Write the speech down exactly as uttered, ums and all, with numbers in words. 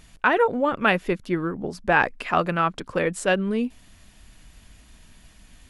I don't want my fifty rubles back, Kalganov declared suddenly.